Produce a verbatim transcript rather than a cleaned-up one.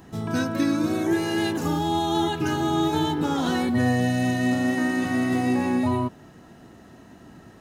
The pure in heart know my name.